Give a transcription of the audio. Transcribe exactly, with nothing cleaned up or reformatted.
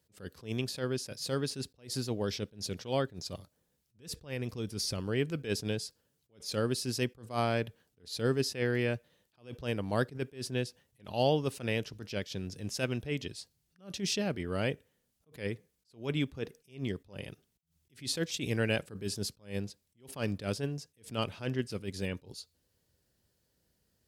for a cleaning service that services places of worship in Central Arkansas. This plan includes a summary of the business, what services they provide, their service area, how they plan to market the business, and all of the financial projections in seven pages. Not too shabby, right? Okay, so what do you put in your plan? If you search the internet for business plans, you'll find dozens, if not hundreds of examples.